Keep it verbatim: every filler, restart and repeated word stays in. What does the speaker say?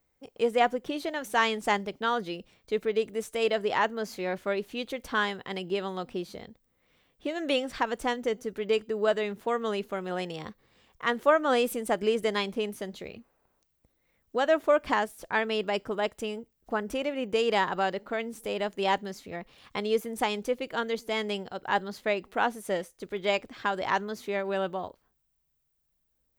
is the application of science and technology to predict the state of the atmosphere for a future time and a given location. Human beings have attempted to predict the weather informally for millennia, and formally since at least the nineteenth century. Weather forecasts are made by collecting quantitative data about the current state of the atmosphere and using scientific understanding of atmospheric processes to project how the atmosphere will evolve.